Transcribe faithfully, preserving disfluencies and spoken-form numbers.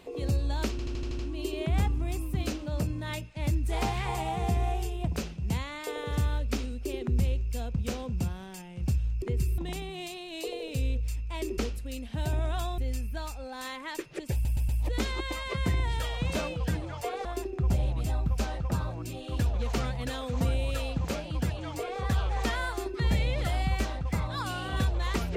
You love me every single night and day. Now you can make up your mind. This me, and between her own is all I have to say. Don't you ever, baby, don't front on me. You're fronting on me.